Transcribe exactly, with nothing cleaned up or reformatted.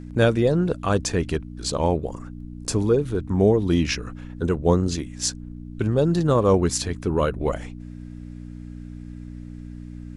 Now the end, I take it, is all one, to live at more leisure and at one's ease, but men do not always take the right way.